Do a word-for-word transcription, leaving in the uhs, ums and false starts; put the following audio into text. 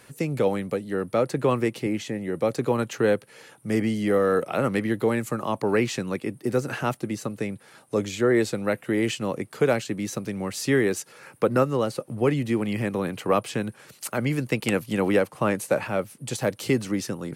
thing going, but you're about to go on vacation, you're about to go on a trip, maybe you're, I don't know, maybe you're going in for an operation. Like it, it doesn't have to be something luxurious and recreational. It could actually be something more serious, but nonetheless, what do you do when you handle an interruption? I'm even thinking of, you know, we have clients that have just had kids recently.